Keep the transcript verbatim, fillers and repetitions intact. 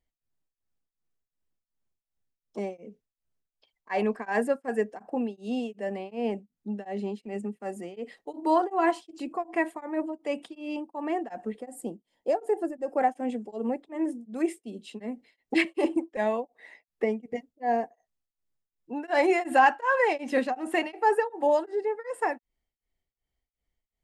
É. Aí, no caso, eu fazer a comida, né, da gente mesmo fazer. O bolo eu acho que de qualquer forma eu vou ter que encomendar, porque assim, eu não sei fazer decoração de bolo, muito menos do Stitch, né. Então, tem que deixar não, exatamente, eu já não sei nem fazer um bolo de aniversário.